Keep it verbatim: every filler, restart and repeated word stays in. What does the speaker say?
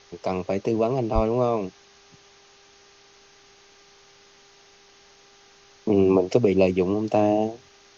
cần phải tư vấn anh thôi đúng không? Ừ, mình có bị lợi dụng không ta?